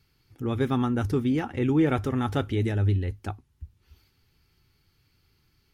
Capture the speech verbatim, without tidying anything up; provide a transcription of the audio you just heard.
Lo aveva mandato via e lui era tornato a piedi alla villetta.